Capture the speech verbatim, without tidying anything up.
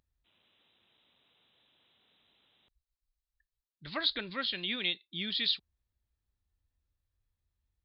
The first conversion unit uses